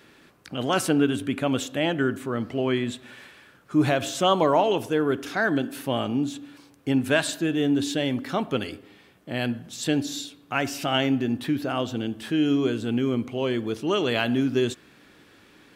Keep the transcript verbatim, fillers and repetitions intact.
A lesson that has become a standard for employees who have some or all of their retirement funds invested in the same company. And since I signed in two thousand two as a new employee with Lilly, I knew this.